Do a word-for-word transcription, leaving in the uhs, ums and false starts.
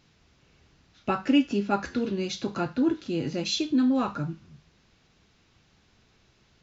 Покрытие фактурной штукатурки защитным лаком.